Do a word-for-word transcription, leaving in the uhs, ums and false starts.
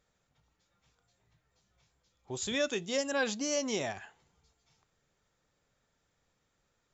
у светы день рождения